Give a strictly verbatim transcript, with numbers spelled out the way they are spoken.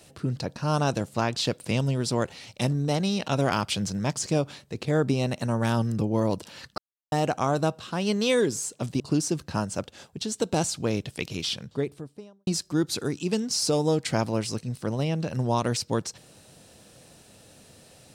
Punta Cana, their flagship family resort, and many other options in Mexico, the Caribbean, and around the world. Club Med are the pioneers of the inclusive concept, which is the best way to vacation. Great for families, groups, or even solo travelers looking for land and water sports.